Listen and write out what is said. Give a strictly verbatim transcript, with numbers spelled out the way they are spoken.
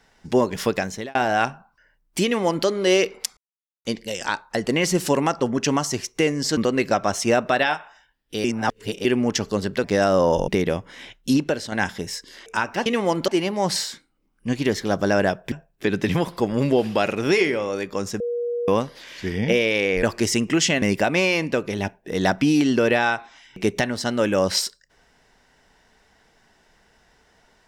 supongo que fue cancelada. Tiene un montón de... Al tener ese formato mucho más extenso, un montón de capacidad para eh, ir muchos conceptos, quedado entero. Y personajes. Acá tiene un montón, tenemos... No quiero decir la palabra, pero tenemos como un bombardeo de conceptos. Sí. Eh, los que se incluyen en medicamento, que es la, la píldora, que están usando los